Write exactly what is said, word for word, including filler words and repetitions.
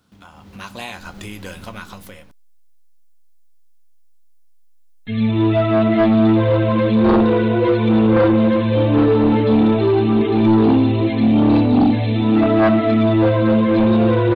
มาร์คแรกครับที่เดินเข้ามาเข้าเฟรม